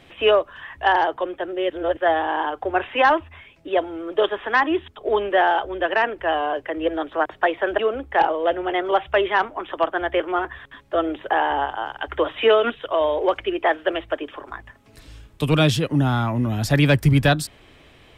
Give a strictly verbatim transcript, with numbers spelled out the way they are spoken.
eh, com també de comercials, i amb dos escenaris, un de, un de gran, que, que en diem doncs, l'Espai Central, i un que l'anomenem l'Espai Jam, on se porten a terme doncs, eh, actuacions o, o activitats de més petit format. Tota una, una, una sèrie d'activitats